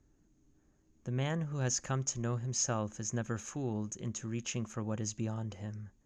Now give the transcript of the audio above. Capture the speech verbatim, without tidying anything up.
The man who has come to know himself is never fooled into reaching for what is beyond him.